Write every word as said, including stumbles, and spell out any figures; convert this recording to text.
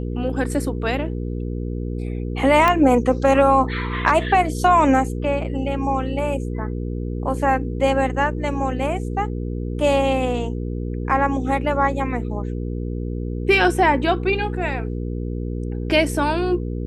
mujer se supere. Realmente, pero hay personas que le molesta, o sea, de verdad le molesta que a la mujer le vaya mejor. Sí, o sea, yo opino que, que son